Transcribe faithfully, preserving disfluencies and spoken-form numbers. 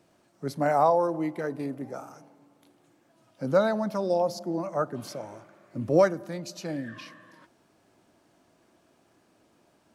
It was my hour a week I gave to God. And then I went to law school in Arkansas, and boy, did things change.